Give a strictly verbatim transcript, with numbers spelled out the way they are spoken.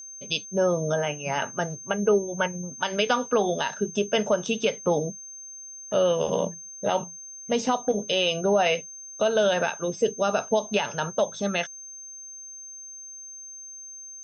นิดนึงอะไรเงี้ยมันมันดูมันมันไม่ต้องปรุงอ่ะคือกิ๊บเป็นคนขี้เกียจปรุงเออแล้วไม่ชอบปรุงเองด้วยก็เลยแบบรู้สึกว่าแบบพวกอย่างน้ำตกใช่ไหม